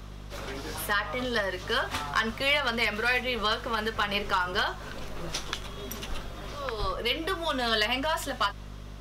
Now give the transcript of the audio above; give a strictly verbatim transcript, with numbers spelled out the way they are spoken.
சாட்டின்ல இருக்கு அண்ட் கீழே வந்து எம்ப்ராய்டரி ஒர்க் வந்து பண்ணிருக்காங்க. ரெண்டு மூணு லெஹங்காஸ்ல